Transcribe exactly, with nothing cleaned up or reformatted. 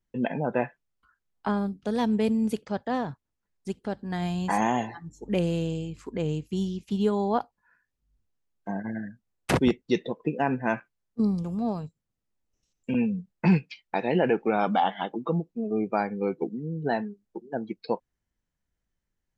Bên mảng nào ta? Ờ, tớ làm bên dịch thuật á, dịch thuật này xong À, làm phụ đề phụ đề vi video á. à, dịch dịch thuật tiếng Anh hả? Ừ, đúng rồi. Ừ. Hải thấy là được là bạn Hải cũng có một người vài người cũng làm cũng làm dịch thuật.